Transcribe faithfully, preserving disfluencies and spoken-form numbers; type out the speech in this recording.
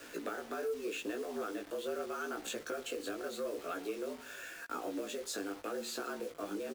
Barbaru již nemohla nepozorována překročit zamrzlou hladinu a obořit se na palisády ohněm